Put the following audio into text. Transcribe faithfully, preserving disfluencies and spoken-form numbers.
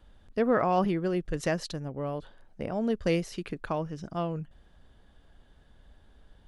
They were all he really possessed in the world, the only place he could call his own.